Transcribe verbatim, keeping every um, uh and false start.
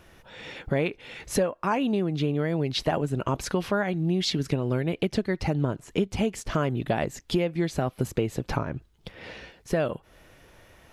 right? So I knew in January when she, that was an obstacle for her, I knew she was going to learn it. It took her ten months. It takes time, you guys. Give yourself the space of time. So